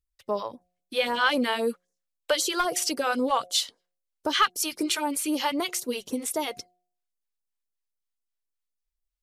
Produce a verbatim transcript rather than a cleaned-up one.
Ball. Yeah, I know, but she likes to go and watch. Perhaps you can try and see her next week instead.